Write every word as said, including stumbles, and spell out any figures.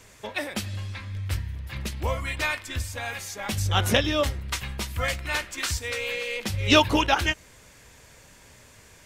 Worry not yourself, Saxon. I tell you. Fret not you say. You could have.